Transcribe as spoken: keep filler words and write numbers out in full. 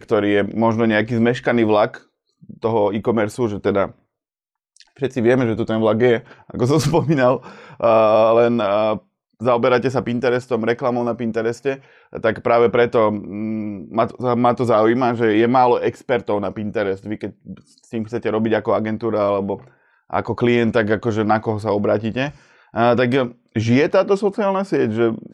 ktorý je možno nejaký zmeškaný vlak toho e-commerceu, že teda všetci vieme, že tu ten vlak je, ako som spomínal, uh, len uh, zaoberáte sa Pinterestom, reklamou na Pintereste, tak práve preto mm, ma, to, ma to zaujíma, že je málo expertov na Pinterest. Vy keď s tým chcete robiť ako agentúra alebo ako klient, tak akože na koho sa obratíte. Uh, tak žije táto sociálna sieť, že